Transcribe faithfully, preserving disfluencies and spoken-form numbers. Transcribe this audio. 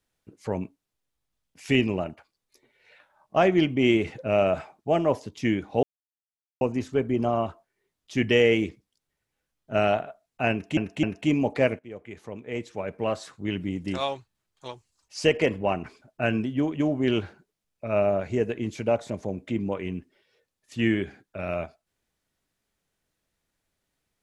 from Finland. I will be uh, one of the two hosts of this webinar today, uh, and, Kim, and Kimmo Kärpioki from H Y Plus will be the Hello. Hello. second one. And you, you will uh, hear the introduction from Kimmo in few uh,